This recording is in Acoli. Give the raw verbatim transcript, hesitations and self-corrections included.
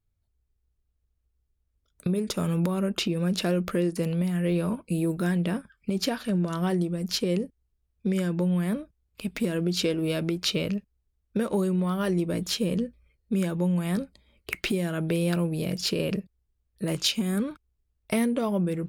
Milton Obote otiyo macalo president me aryo i Uganda ni cako i mwaka alip acel mia abongwen ki pyera abicel wiye abicel. Me o i mwaka alip acel mia abongwen ki pyera abiro wiye acel. Lacen en dok obedo